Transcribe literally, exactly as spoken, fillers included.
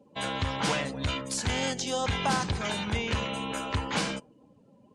when you turned your back on me.